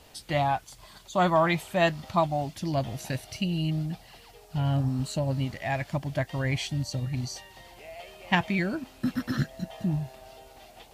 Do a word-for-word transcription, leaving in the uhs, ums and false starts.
stats. So I've already fed Pummel to level fifteen. Um, so I'll need to add a couple decorations so he's happier.